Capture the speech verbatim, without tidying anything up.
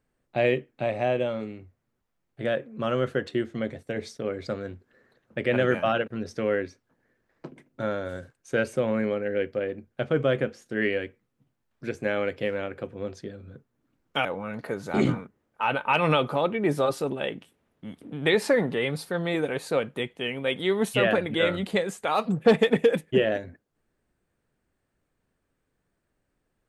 I I had um I got Modern Warfare two from like a thrift store or something. Like I never Okay. bought it from the stores. Uh, so that's the only one I really played. I played Black Ops three like just now when it came out a couple months ago, I one because I but don't I, don't- I don't know. Call of Duty is also like y- there's certain games for me that are so addicting. Like you ever start yeah, playing a game, no. you can't stop playing it. Yeah.